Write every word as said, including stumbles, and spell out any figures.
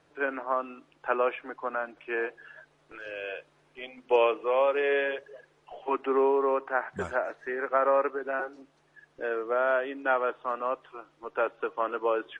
پنهان تلاش میکنن که این بازار خودرو رو تحت بله. تأثیر قرار بدن و این نوسانات متاسفانه باعث